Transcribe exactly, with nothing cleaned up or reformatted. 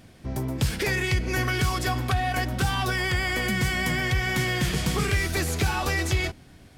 І рідним людям передали.